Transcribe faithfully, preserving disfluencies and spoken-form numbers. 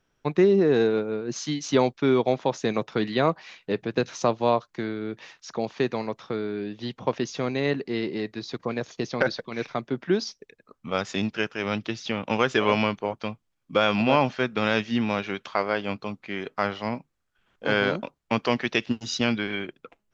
demander euh, si, si on peut renforcer notre lien et peut-être savoir que ce qu'on fait dans notre vie professionnelle et, et de se connaître, question de se connaître un peu plus. Bah, c'est une très très bonne question. En vrai, c'est Ouais, vraiment important. Bah, moi, ouais. en fait, dans la vie, moi, je travaille en tant qu'agent, euh, Mhm. en en tant que technicien de,